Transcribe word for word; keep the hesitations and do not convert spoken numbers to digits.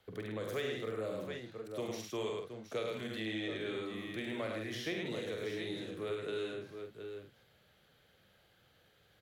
понимать твоей программы, твоей программы, в том, что, в том, что как люди э, принимали решения, как они... Э, э,